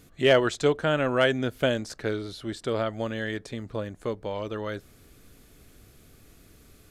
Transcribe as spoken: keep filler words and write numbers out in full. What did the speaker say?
Yeah, we're still kind of riding the fence because we still have one area team playing football. Otherwise,